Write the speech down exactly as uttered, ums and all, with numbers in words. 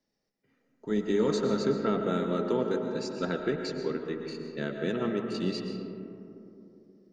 Kuigi osa sõbrapäeva toodetest läheb ekspordiks, jääb enamik siiski